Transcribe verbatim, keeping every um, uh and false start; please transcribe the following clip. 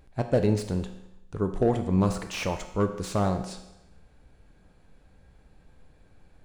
At that instant, the report of a musket shot broke the silence.